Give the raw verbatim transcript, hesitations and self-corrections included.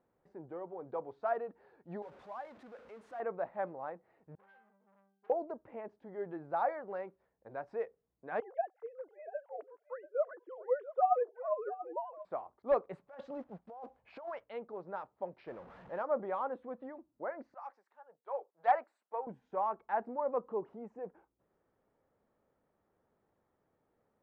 and durable and double-sided. You apply it to the inside of the hemline, fold the pants to your desired length, and that's it. Now you got socks. Look, especially for fall, showing ankle is not functional. And I'm gonna be honest with you, wearing socks is kind of dope. That exposed sock adds more of a cohesive